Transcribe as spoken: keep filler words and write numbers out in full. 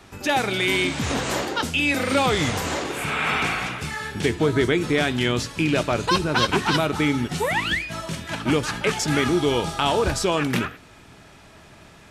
Charlie y Roy. Después de veinte años y la partida de Ricky Martin, los ex Menudo ahora son